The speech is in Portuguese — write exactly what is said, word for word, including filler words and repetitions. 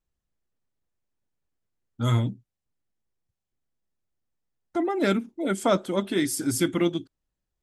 Aham. Tá maneiro. É fato. Ok, se- ser produtor.